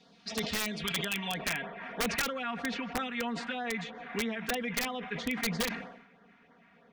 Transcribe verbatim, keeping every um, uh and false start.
Stick hands with a game like that. Let's go to our official party on stage. We have David Gallop, the Chief Executive.